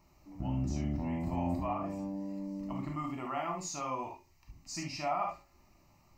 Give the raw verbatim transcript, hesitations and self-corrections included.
One, two, three, four, five. And we can move it around, so C sharp,